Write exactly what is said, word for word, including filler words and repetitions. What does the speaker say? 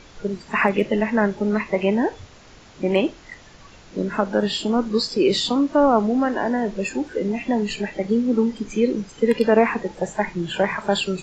الحاجات اللي احنا هنكون محتاجينها هناك ونحضر الشنط. بصي الشنطة عموما انا بشوف ان احنا مش محتاجين هدوم كتير، انت كده كده رايحة تتفسحي مش رايحة فاشن